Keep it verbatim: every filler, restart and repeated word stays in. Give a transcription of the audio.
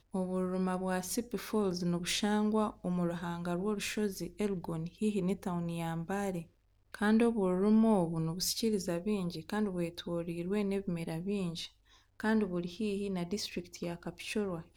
Obururuma bwa Sipi Falls nibushangwa omu ruhanga rw'orushozi Elgon haihi n'etauni ya Mbale kandi obururuma obu nibusikiriza bingi kandi bwetoreirwe n'ebimera bingi kandi buri haihi na disitulikiti ya Kapchorwa.